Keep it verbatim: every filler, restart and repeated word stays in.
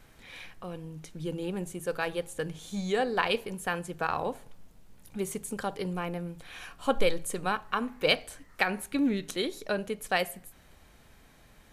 Und wir nehmen sie sogar jetzt dann hier live in Sansibar auf. Wir sitzen gerade in meinem Hotelzimmer am Bett, ganz gemütlich, und die zwei sitzen